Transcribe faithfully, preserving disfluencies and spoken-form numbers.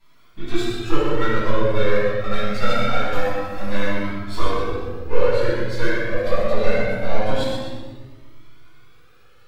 You just drop them in the hole there and then turn it over and then so right, so you can see I've done it. I'll just